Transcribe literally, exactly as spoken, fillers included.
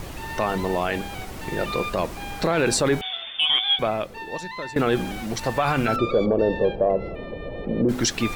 timeline. Ja tota, trailerissa oli hyvä, osittain siinä oli musta vähän näky semmonen tota, nykyskiffi